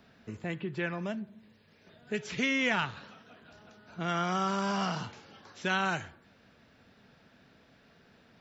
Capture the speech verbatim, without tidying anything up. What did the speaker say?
Thank you, gentlemen. It's here. Ah, so